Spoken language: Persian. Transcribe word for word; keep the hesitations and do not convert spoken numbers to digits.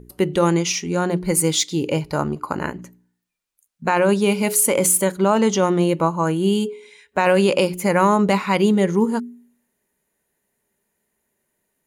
به دانشجویان پزشکی اهدا می‌کنند. برای حفظ استقلال جامعه بهایی، برای احترام به حریم روح